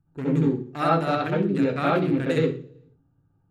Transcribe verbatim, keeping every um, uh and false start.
ಕೊಂಡು ಆತ ಹಳ್ಳಿಯ ಕಾಡಿನ ಕಡೆ